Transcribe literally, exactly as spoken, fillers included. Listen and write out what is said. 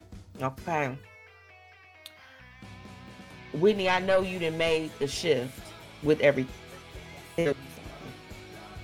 Okay. Whitney, I know you done made the shift with everything.